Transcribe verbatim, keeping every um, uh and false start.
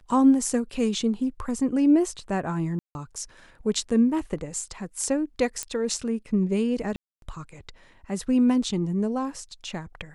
On this occasion he presently missed that iron box, which the Methodist had so dexterously conveyed out of his pocket, as we mentioned in the last chapter.